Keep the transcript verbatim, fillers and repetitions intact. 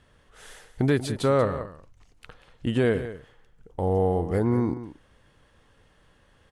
근데 진짜 이게 어, 웬